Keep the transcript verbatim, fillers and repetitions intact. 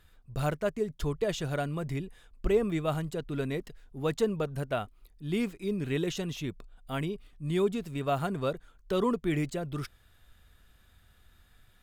भारतातील छोट्या शहरांमधील प्रेमविवाहांच्या तुलनेत वचनबद्धता, लिव्ह इन रिलेशनशिप आणि नियोजित विवाहांवर तरुण पिढीच्या दृष्